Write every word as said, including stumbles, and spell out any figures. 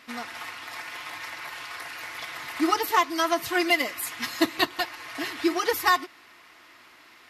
You would have had another three minutes. You would have had...